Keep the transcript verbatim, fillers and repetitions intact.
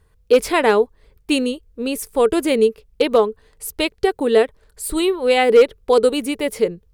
এছাড়াও, তিনি miss photogenic এবং স্পেকটাকুলার সুইমওয়্যারের পদবি জিতেছেন।